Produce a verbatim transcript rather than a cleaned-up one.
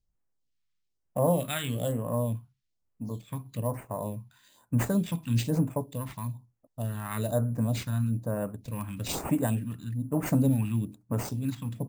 اه ايوه ايوه اه. بتحط رفعة اه. مش لازم تحط مش لازم تحط رفعة. آه على قد مثلا انت بتراهن، بس في يعني الاوبشن ده موجود، بس في ناس بتحط